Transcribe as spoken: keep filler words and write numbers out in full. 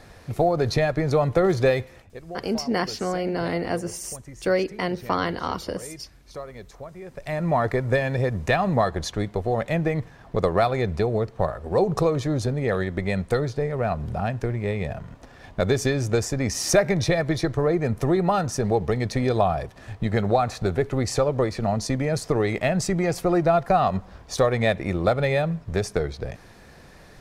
For the champions on Thursday, it will internationally known as a street and fine artist. Starting at twentieth and Market, then head down Market Street before ending with a rally at Dilworth Park. Road closures in the area begin Thursday around nine thirty a m Now, this is the city's second championship parade in three months, and we'll bring it to you live. You can watch the victory celebration on C B S three and C B S Philly dot com starting at eleven a m this Thursday.